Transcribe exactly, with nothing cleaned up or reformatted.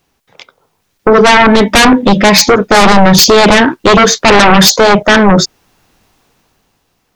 Uda honetan ikasturtearen hasiera hiruzpalau asteetan luzatu.